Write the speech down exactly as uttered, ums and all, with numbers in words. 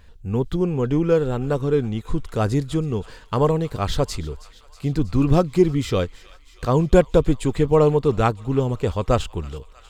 নতুন মডিউলার রান্নাঘরের নিখুঁত কাজের জন্য আমার অনেক আশা ছিল, কিন্তু দুর্ভাগ্যের বিষয়, কাউন্টারটপে চোখে পড়ার মতো দাগগুলো আমাকে হতাশ করল।